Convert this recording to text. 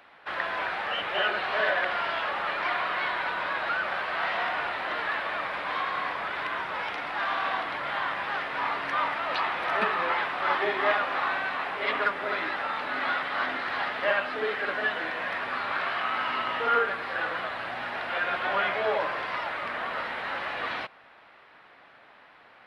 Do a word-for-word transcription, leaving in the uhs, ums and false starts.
Incomplete. Cat Sweet defending. Third and seven. And a twenty-four.